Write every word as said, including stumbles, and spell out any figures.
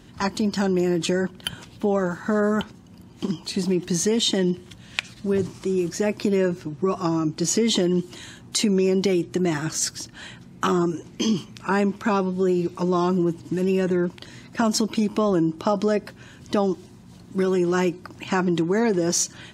acting town manager for her, excuse me, position with the executive um, decision to mandate the masks. Um, I'm probably, along with many other council people and public, don't really like having to wear this